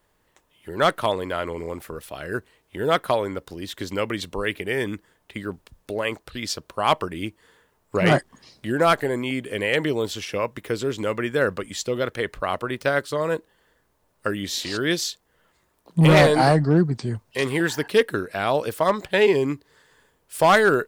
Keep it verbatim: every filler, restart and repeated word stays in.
You're not calling nine one one for a fire. You're not calling the police because nobody's breaking in to your blank piece of property, right? right. You're not going to need an ambulance to show up because there's nobody there, but you still got to pay property tax on it? Are you serious? Right, and, I agree with you. And here's the kicker, Al. If I'm paying fire